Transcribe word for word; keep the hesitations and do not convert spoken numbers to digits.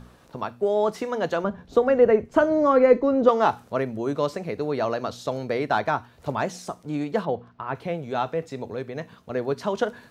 同埋過千蚊嘅獎品送俾你哋親愛嘅觀眾啊！我哋每個星期都會有禮物送俾大家，同埋喺十二月一號阿 Ken 與阿啤節目裏邊咧，我哋會抽出